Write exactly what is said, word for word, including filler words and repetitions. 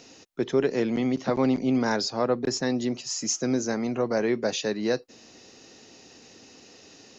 به طور علمی میتوانیم این مرزها را بسنجیم که سیستم زمین را برای بشریت